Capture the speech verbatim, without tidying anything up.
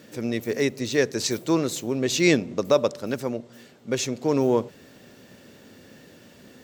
فهمني في أي اتجاه تسير تونس وين ماشيين بالضبط، خلينا نفهموا باش نكونوا